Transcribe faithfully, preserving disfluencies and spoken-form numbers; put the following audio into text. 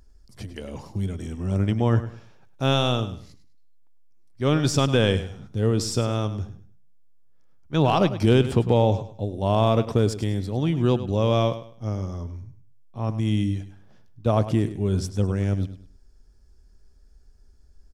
can go. We don't need him around anymore. Um, going into Sunday, there was some, I mean, a lot of good football, a lot of close games. Only real blowout um, on the docket was the Rams